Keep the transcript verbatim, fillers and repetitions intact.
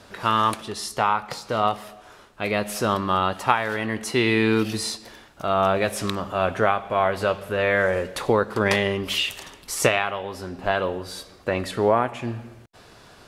Comp, just stock stuff. I got some uh, tire inner tubes. Uh, I got some uh, drop bars up there, a torque wrench, saddles and pedals. Thanks for watching.